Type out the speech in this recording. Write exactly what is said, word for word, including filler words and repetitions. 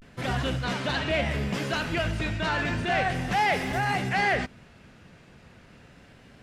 Скажет нам заметь и забьется на лице. Эй, эй, эй!